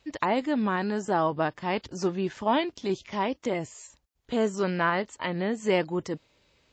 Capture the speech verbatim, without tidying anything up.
und allgemeine Sauberkeit sowie Freundlichkeit des Personals eine sehr gute